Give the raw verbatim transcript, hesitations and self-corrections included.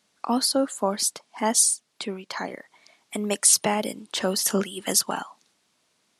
Also forced Hesse to retire, and McSpadden chose to leave as well.